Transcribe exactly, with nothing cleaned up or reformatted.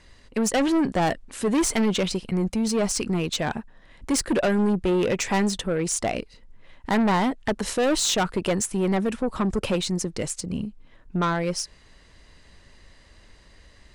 It was evident that, for this energetic and enthusiastic nature, this could only be a transitory state, and that, at the first shock against the inevitable complications of destiny, Marius